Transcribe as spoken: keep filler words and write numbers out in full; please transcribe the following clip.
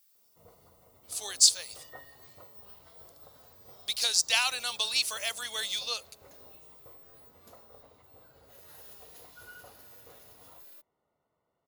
for its faith. Because doubt and unbelief are everywhere you look.